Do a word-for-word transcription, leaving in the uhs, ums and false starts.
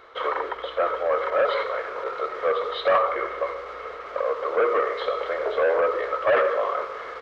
Spend more than estimated. It doesn't stop you from uh, delivering something that's already in the pipeline.